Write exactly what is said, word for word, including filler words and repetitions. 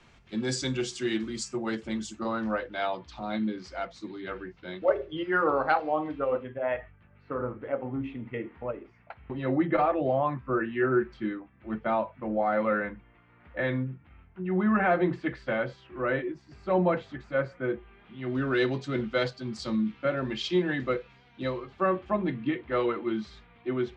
in this industry, at least the way things are going right now, time is absolutely everything. What year or how long ago did that sort of evolution take place? You know, we got along for a year or two without the Weiler, and and you know, we were having success, right? It's so much success that you know we were able to invest in some better machinery. But you know, from from the get-go, it was it was